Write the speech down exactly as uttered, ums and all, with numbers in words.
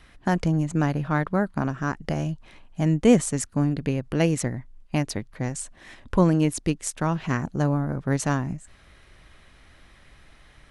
Hunting is mighty hard work on a hot day, and this is going to be a blazer," answered Chris, pulling his big straw hat lower over his eyes.